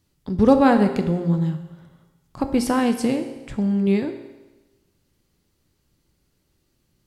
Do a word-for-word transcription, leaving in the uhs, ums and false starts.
물어봐야 될 게 너무 많아요. 커피 사이즈, 종류,